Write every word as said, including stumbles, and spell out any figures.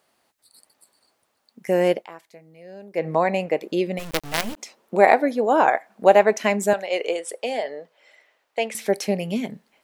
Good afternoon, good morning, good evening, good night, wherever you are, whatever time zone it is in. Thanks for tuning in.